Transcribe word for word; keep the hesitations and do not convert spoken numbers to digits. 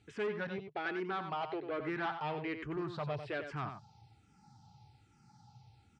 यसैगरी पानीमा माटो बगेर आउने ठूलो समस्या छ।